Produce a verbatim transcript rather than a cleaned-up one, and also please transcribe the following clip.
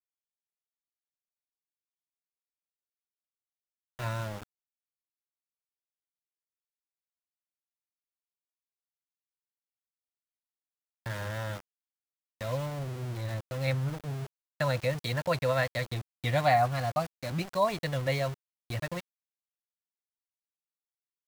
À. À, kiểu vậy là con em lúc xong rồi kiểu chị nó có chịu về chịu chịu chịu ra về không hay là có kiểu biến cố gì trên đường đi không? Chị phải có biết.